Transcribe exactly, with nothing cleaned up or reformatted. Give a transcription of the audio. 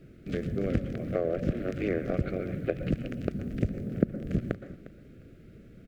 Maybe we want to, oh, I see up here, I'll call it back.